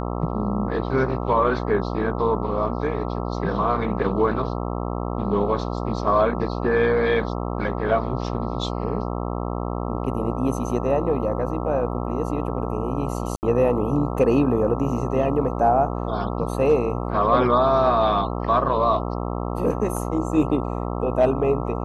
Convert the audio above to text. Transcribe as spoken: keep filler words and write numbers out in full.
Es uno de esos jugadores que tiene todo por delante, es extremadamente buenos. Y luego es este chaval que es que le queda mucho, mucho, ¿eh? Que tiene diecisiete años, ya casi para cumplir dieciocho, pero tiene diecisiete años, es increíble. Yo a los diecisiete años me estaba, Ah, no sé, chaval va, va rodado. sí, sí, totalmente.